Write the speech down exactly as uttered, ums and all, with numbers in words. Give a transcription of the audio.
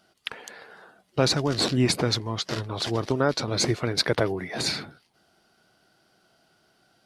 Les següents llistes mostren els guardonats en les diferents categories.